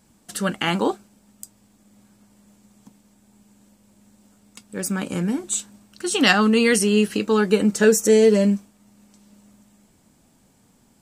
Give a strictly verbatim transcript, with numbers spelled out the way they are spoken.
to an angle. There's my image. Because, you know, New Year's Eve, people are getting toasted and